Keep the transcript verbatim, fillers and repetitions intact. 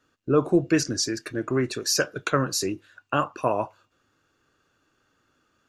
Local businesses can agree to accept the currency at par